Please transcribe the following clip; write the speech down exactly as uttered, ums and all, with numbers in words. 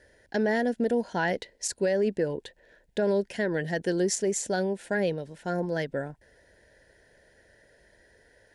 A man of middle height, squarely built, Donald Cameron had the loosely slung frame of a farm labourer.